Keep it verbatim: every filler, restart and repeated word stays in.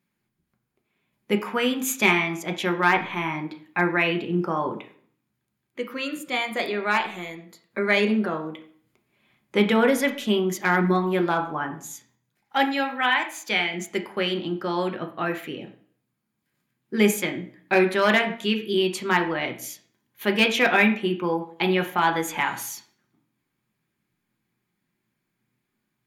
The Queen stands at your right hand, arrayed in gold. The Queen stands at your right hand, arrayed in gold. The daughters of kings are among your loved ones. On your right stands the Queen in gold of Ophir. Listen, O daughter, give ear to my words. Forget your own people and your father's house.